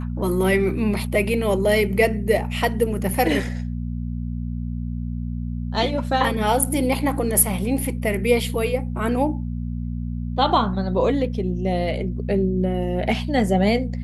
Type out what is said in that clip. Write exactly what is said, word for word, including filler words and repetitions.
والله م- محتاجين والله بجد حد متفرغ. ايوه فعلا. انا قصدي ان احنا كنا سهلين في التربية شوية عنهم. طبعا، ما انا بقول لك ال ال ال احنا زمان